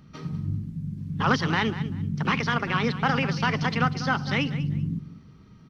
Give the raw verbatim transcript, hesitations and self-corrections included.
Now listen, men. To pack us out of a guy, it's better leave a sack of touching up yourself, see?